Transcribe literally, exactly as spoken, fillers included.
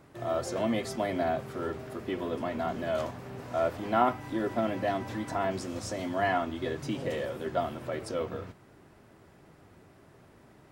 Uh, so let me explain that for, for people that might not know. Uh, if you knock your opponent down three times in the same round, you get a T K O. They're done. The fight's over.